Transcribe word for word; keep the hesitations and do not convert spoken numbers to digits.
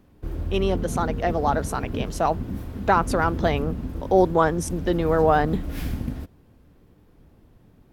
any of the Sonic. I have a lot of Sonic games, so I'll bounce around playing old ones, the newer one.